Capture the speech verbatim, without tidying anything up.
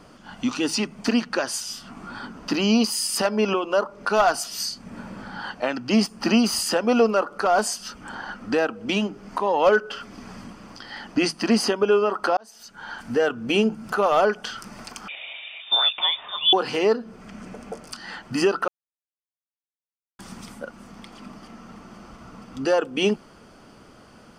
You can see three cusps, three semilunar cusps. And these three semilunar cusps, they are being called, these three semilunar cusps, they are being called over here. These are they are being